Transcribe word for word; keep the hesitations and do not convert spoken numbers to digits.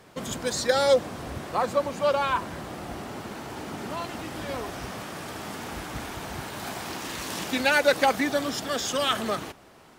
Muito especial, nós vamos orar. Em nome de Deus. Que nada que a vida nos transforma